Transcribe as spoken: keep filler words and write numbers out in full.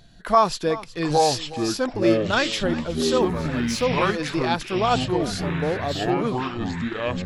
Caustic is caustic. simply caustic. nitrate of silver, and silver is the astrological symbol of Wu.